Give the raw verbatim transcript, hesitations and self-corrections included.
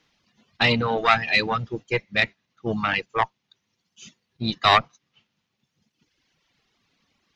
I know why I want to get back to my flock, he thought.